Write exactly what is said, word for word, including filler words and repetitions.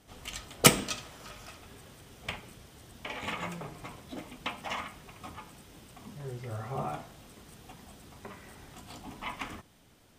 There's our hot.